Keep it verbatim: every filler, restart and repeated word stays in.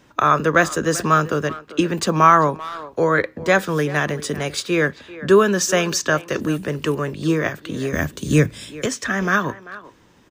um, the rest of this month or the, even tomorrow, or definitely not into next year, doing the same stuff that we've been doing year after year after year. It's time out.